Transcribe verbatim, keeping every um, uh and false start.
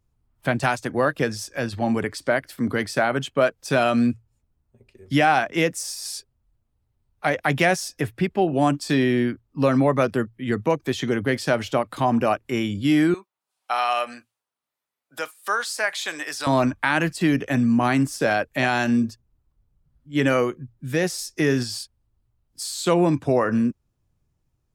fantastic work, as as one would expect from Greg Savage. But um, Thank you. yeah, it's, I, I guess if people want to learn more about their, your book, they should go to greg savage dot com dot a u. Um, the first section is on attitude and mindset. And, you know, this is so important.